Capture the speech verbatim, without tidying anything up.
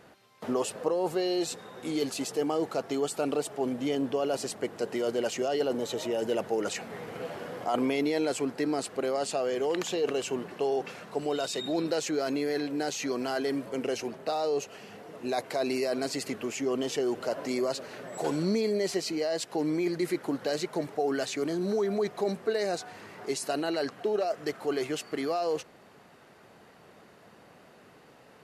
Los profes y el sistema educativo están respondiendo a las expectativas de la ciudad y a las necesidades de la población. Armenia en las últimas pruebas Saber once resultó como la segunda ciudad a nivel nacional en, en resultados, la calidad en las instituciones educativas, con mil necesidades, con mil dificultades y con poblaciones muy, muy complejas, están a la altura de colegios privados.